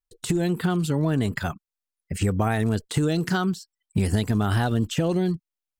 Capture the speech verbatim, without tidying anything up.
two incomes or one income. If you're buying with two incomes, you're thinking about having children,